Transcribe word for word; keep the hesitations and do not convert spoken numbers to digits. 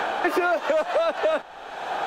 나이스!